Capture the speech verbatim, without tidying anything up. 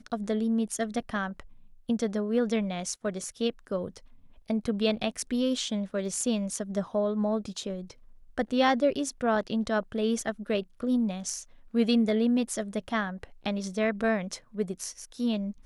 of the limits of the camp into the wilderness for the scapegoat, and to be an expiation for the sins of the whole multitude. But the other is brought into a place of great cleanness, within the limits of the camp, and is there burnt with its skin,